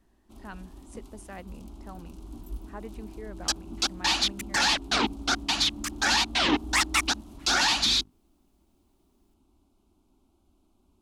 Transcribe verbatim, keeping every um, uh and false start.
Come, sit beside me. Tell me, how did you hear about me and my coming here?